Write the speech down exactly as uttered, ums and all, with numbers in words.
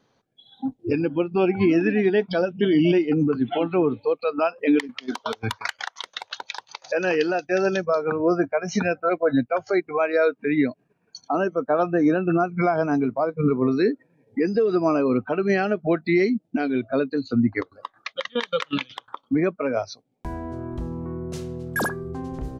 என்னை பொறுத்த வரைக்கும் எதிரிகளே களத்தில் இல்லை என்பதை போன்ற ஒரு தோற்றம் தான் எங்களுக்கு இருக்கிறது. ஏன்னா எல்லா தேர்தலையும் பார்க்கிற போது கடைசி நேரத்தில் கொஞ்சம் டஃப் ஃபைட் மாதிரியாக தெரியும். ஆனால் இப்போ கடந்த இரண்டு நாட்களாக நாங்கள் பார்க்கின்ற பொழுது எந்த விதமான ஒரு கடுமையான போட்டியை நாங்கள் களத்தில் சந்திக்கவில்லை. மிக பிரகாசம்.